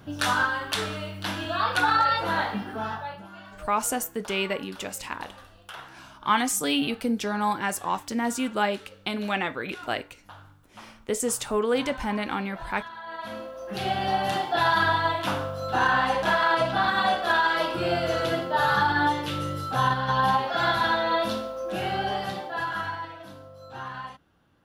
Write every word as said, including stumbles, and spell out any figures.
Process the day that you've just had. Honestly, you can journal as often as you'd like and whenever you'd like. This is totally dependent on your practice. Goodbye, bye, bye, bye, bye, goodbye, bye, bye, goodbye, bye.